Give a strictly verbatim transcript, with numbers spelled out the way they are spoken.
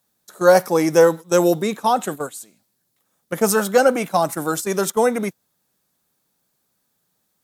correctly, there, there will be controversy. Because there's going to be controversy. There's going to be